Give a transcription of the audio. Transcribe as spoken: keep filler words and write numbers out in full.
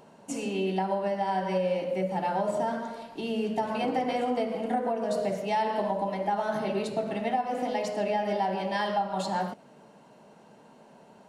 y la bóveda de, de Zaragoza, y también tener un, un recuerdo especial, como comentaba Ángel Luis, por primera vez en la historia de la Bienal vamos a